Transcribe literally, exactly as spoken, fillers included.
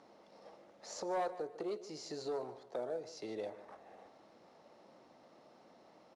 сваты третий сезон вторая серия.